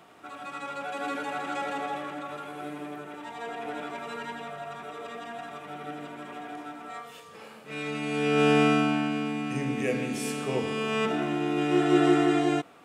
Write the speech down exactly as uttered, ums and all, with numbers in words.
Inge nisko.